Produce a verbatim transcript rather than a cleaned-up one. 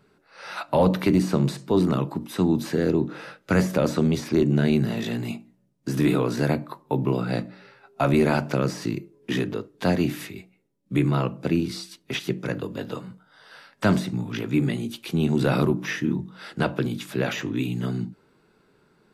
A odkedy som spoznal kupcovú dcéru, prestal som myslieť na iné ženy. Zdvihol zrak k oblohe a vyrátal si, že do Tarify by mal prísť ešte pred obedom. Tam si môže vymeniť knihu za hrubšiu, naplniť fľašu vínom